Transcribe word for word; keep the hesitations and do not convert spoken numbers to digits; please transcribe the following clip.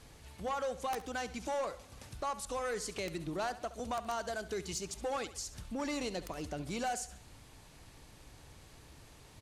one oh five to ninety-four. Top scorer si Kevin Durant na kumamada ng thirty-six points. Muli rin nagpakitang gilas